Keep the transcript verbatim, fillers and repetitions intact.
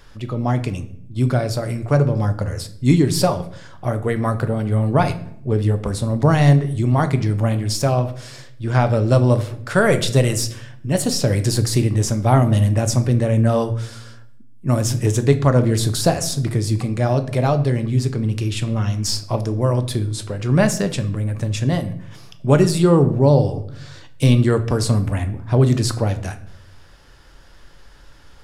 You go marketing. You guys are incredible marketers. You yourself are a great marketer on your own right with your personal brand. You market your brand yourself. You have a level of courage that is necessary to succeed in this environment. And that's something that I know, you know, it's, it's a big part of your success, because you can get out, get out there and use the communication lines of the world to spread your message and bring attention in. What is your role in your personal brand? How would you describe that?